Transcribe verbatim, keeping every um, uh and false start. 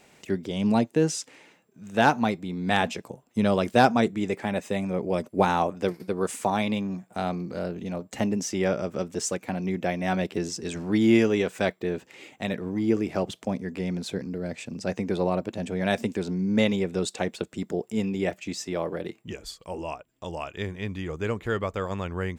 your game like this, that might be magical. You know, like that might be the kind of thing that like, wow, the the refining, um, uh, you know, tendency of, of this like kind of new dynamic is is really effective, and it really helps point your game in certain directions. I think there's a lot of potential here, and I think there's many of those types of people in the F G C already. Yes, a lot, a lot, and and you know they don't care about their online rank